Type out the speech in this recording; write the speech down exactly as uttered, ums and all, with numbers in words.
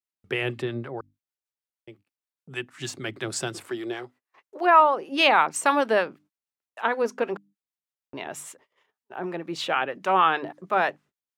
abandoned or that just make no sense for you now? Well, yeah, some of the, I was going to, yes, I'm going to be shot at dawn, but